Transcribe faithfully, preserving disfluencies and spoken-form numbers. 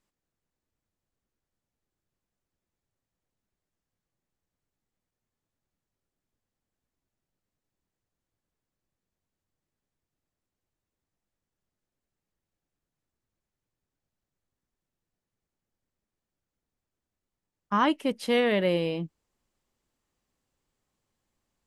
Ay, qué chévere.